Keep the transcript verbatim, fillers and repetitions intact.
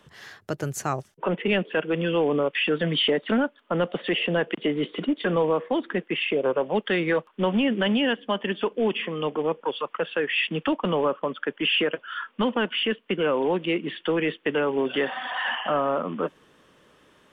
потенциал. Конференция организована вообще замечательно. Она посвящена пятидесятилетию Новоафонской пещеры, работа ее. Но в ней, на ней рассматривается очень много вопросов, касающихся не только Новоафонской пещеры, но вообще спелеология, история спелеологии.